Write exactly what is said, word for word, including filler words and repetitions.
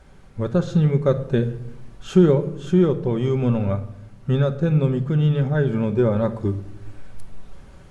私に向かって、主よ、主よというものが皆天の御国に入るのではなく、